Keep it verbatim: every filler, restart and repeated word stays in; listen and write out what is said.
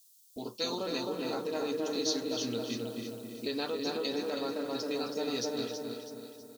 Urte hurren egunen atera dituzte isiltasunetik, Lenarotik herritar baten testigantzari esker.